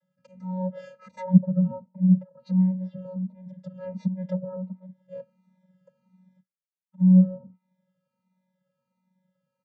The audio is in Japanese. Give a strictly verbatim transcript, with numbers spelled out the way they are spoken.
けど、普通に子供って見たことないでしょってずっと内心のところとかって。うん。